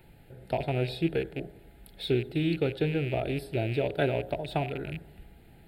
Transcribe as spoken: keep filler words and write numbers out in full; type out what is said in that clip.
岛上的西北部，是第一个真正把伊斯兰教带到岛上的人。